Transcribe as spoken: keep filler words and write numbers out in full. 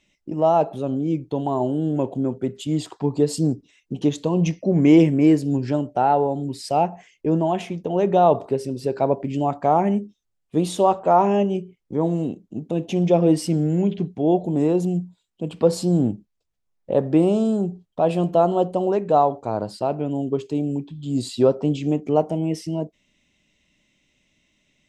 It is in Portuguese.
Ir lá com os amigos, tomar uma, comer um petisco, porque assim, em questão de comer mesmo, jantar ou almoçar, eu não achei tão legal, porque assim, você acaba pedindo uma carne, vem só a carne, vem um, um tantinho de arroz assim, muito pouco mesmo. Então, tipo assim, é bem, para jantar não é tão legal, cara, sabe? Eu não gostei muito disso. E o atendimento lá também, assim, não é